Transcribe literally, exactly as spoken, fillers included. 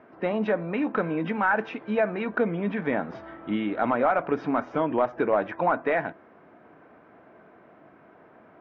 tende a meio caminho de Marte e a meio caminho de Vênus. E a maior aproximação do asteroide com a Terra